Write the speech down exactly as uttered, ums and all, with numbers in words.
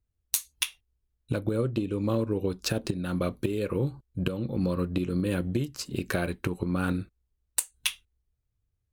Lagwe odilo ma oruko cati namba abiro dong omoto odilo me abic i kare tuko man.